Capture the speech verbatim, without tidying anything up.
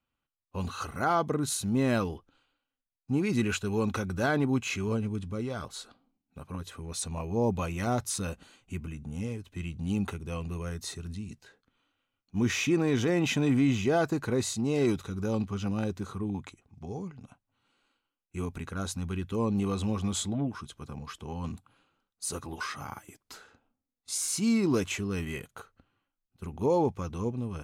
Он храбр и смел. Не видели, чтобы он когда-нибудь чего-нибудь боялся. Напротив, его самого боятся и бледнеют перед ним, когда он бывает сердит. Мужчины и женщины визжат и краснеют, когда он пожимает их руки. Больно. Его прекрасный баритон невозможно слушать, потому что он заглушает. Сила человек. Другого подобного